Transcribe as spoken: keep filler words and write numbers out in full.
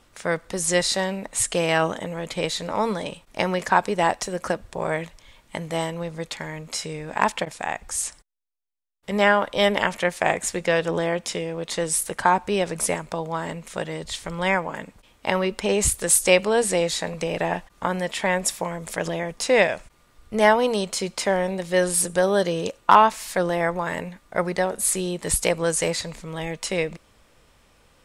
for position, scale, and rotation only. And we copy that to the clipboard, and then we return to After Effects. And now in After Effects, we go to Layer two, which is the copy of Example one footage from Layer one. And we paste the stabilization data on the transform for Layer two. Now we need to turn the visibility off for Layer one, or we don't see the stabilization from Layer two.